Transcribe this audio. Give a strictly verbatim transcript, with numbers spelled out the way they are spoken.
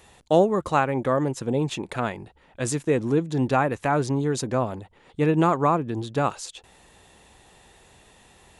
All were clad in garments of an ancient kind, as if they had lived and died a thousand years agone, yet had not rotted into dust.